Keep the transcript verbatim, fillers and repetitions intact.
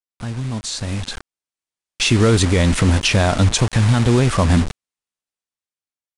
I will not say it. She rose again from her chair and took her hand away from him.